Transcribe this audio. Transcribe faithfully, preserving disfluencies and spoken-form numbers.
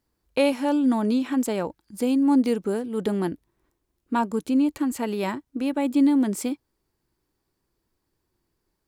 ऐह'ल न'नि हानजायाव जैन मन्दिरबो लुदोंमोन, मागुटीनि थानसालिया बेबायदिनो मोनसे।